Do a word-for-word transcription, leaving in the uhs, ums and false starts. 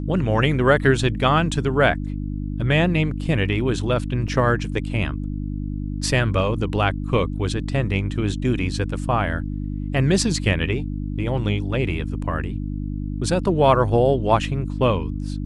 One morning, the wreckers had gone to the wreck. A man named Kennedy was left in charge of the camp. Sambo, the black cook, was attending to his duties at the fire, and Missus Kennedy, the only lady of the party, was at the waterhole washing clothes.